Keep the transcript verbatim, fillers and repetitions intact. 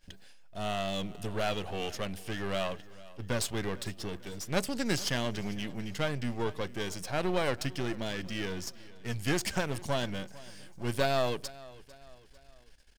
um, the rabbit hole trying to figure out the best way to articulate this. And that's one thing that's challenging when you when you try and do work like this. It's how do I articulate my ideas in this kind of climate without